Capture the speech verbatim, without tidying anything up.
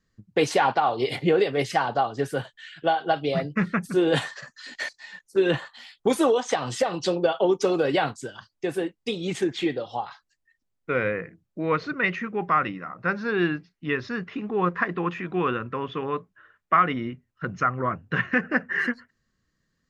被吓到，也有点被吓到，就是那那边是是不是我想象中的欧洲的样子啊？就是第一次去的话，对，我是没去过巴黎啦，但是也是听过太多去过的人都说巴黎很脏乱，对。